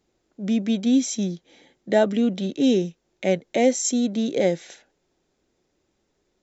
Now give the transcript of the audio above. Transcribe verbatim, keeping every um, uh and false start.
B B D C W D A and S C D F